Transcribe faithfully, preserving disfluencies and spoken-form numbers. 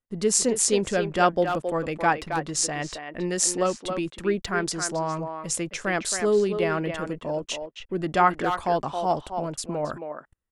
The distance seemed to have doubled before they got to the descent, and this slope to be three times as long as they tramped slowly down into the gulch, where the doctor called a halt once more.